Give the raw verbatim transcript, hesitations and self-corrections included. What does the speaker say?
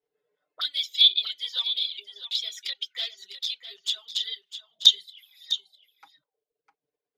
En effet, il est désormais une pièce capitale de l'équipe de Jorge Jesus.